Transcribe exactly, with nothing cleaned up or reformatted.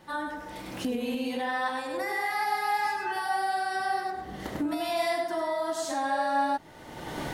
Királynőmről méltóság.